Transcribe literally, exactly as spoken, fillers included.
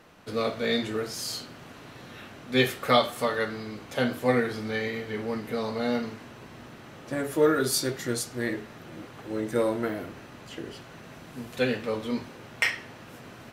It's not dangerous. They've caught fucking ten footers and they, they wouldn't kill a man. Ten footers citrus, they wouldn't kill a man. Cheers. Thank you, Belgium.